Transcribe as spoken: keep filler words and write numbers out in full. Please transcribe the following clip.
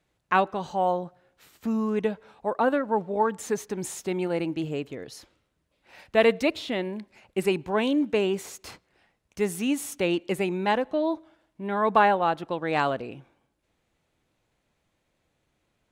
alcohol, food, or other reward system stimulating behaviors. That addiction is a brain-based disease state is a medical, neurobiological reality.